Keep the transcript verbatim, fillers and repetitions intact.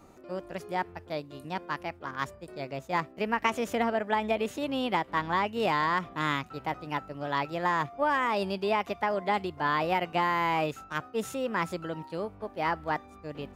Tuh, terus dia packagingnya pakai plastik ya guys ya. Terima kasih sudah berbelanja di sini, datang lagi ya. Nah, kita tinggal tunggu lagi lah. Wah, ini dia kita udah dibayar guys. Tapi sih masih belum cukup ya buat studi